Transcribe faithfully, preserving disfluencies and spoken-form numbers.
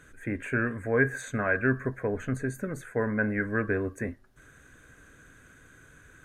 feature Voith-Schneider propulsion systems for maneuverability.